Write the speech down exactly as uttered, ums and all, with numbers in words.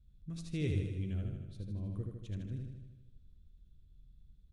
Must hear him, you know, said Margaret gently.